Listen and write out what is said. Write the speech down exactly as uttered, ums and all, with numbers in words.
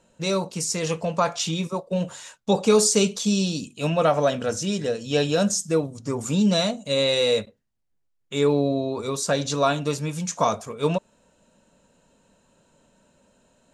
entendeu? Que seja compatível com. Porque eu sei que eu morava lá em Brasília, e aí antes de eu, de eu vir, né? é, eu, eu saí de lá em dois mil e vinte e quatro. Eu